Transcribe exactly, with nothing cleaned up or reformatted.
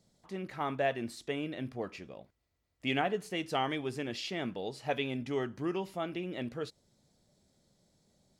in combat in Spain and Portugal. The United States Army was in a shambles, having endured brutal funding and persecution